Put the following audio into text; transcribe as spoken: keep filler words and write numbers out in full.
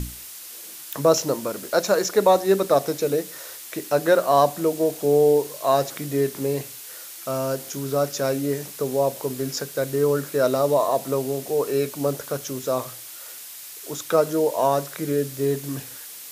बस नंबर भी। अच्छा, इसके बाद ये बताते चले कि अगर आप लोगों को आज की डेट में चूज़ा चाहिए तो वो आपको मिल सकता है। डे ओल्ड के अलावा आप लोगों को एक मंथ का चूज़ा, उसका जो आज की डेट में